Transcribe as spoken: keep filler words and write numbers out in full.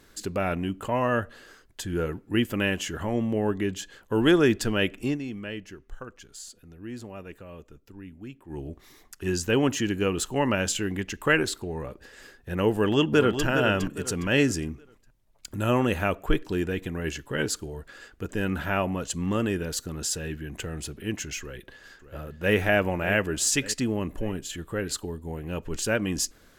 to buy a new car, to uh, refinance your home mortgage, or really to make any major purchase. And the reason why they call it the three-week rule is they want you to go to ScoreMaster and get your credit score up. And over a little bit of time, it's amazing not only how quickly they can raise your credit score, but then how much money that's going to save you in terms of interest rate. Uh, they have on average sixty-one points your credit score going up, which that means